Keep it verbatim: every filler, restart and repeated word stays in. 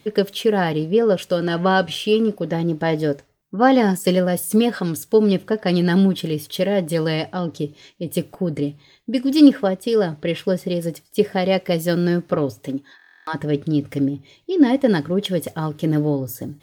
Только вчера ревела, что она вообще никуда не пойдет. Валя залилась смехом, вспомнив, как они намучились вчера, делая Алке эти кудри. Бигуди не хватило, пришлось резать втихаря казенную простынь, матывать нитками и на это накручивать Алкины волосы.